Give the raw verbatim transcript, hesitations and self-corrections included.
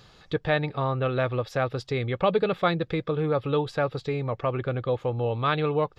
depending on their level of self-esteem. You're probably going to find the people who have low self-esteem are probably going to go for more manual work.